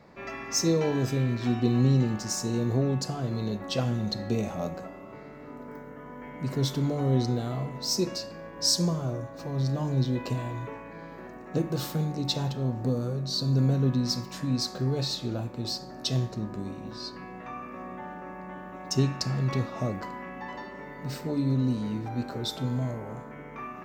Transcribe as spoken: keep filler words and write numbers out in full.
Say all the things you've been meaning to say and hold time in a giant bear hug. Because tomorrow is now. Sit, smile for as long as you can. Let the friendly chatter of birds and the melodies of trees caress you like a gentle breeze. Take time to hug before you leave, because tomorrow